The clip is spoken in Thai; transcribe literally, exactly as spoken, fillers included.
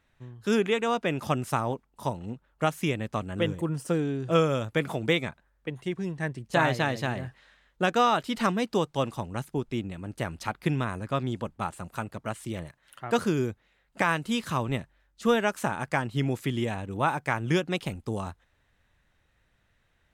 คือเรียกได้ว่าเป็นคอนซัลท์ของรัสเซียในตอนนั้นเลยเป็นกุนซือเออเป็นของเบ้งอ่ะเป็นที่พึ่งทางจิตใจใช่ๆๆแล้วก็ที่ทำให้ตัวตนของรัสปูตินเนี่ยมันแจ่มชัดขึ้นมาแล้วก็มีบทบาทสำคัญกับรัสเซียเนี่ยก็คือการที่เขาเนี่ยช่วยรักษาอาการฮีโมฟิเลียหรือว่าอาการเลือดไม่แข็งตัว